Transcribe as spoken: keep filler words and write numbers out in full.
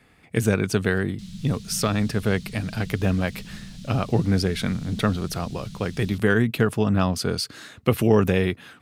is that it's a very, you know, scientific and academic uh, organization in terms of its outlook. Like, they do very careful analysis before they